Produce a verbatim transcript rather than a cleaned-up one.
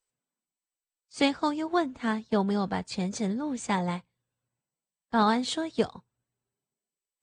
随后又问他有没有把全程录下来。保安说有。